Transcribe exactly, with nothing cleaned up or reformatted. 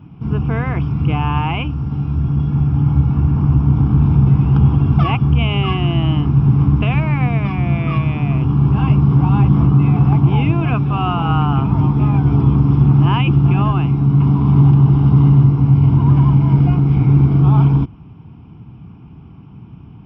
The first guy. Second. Third. Nice ride right there. That beautiful. Nice going.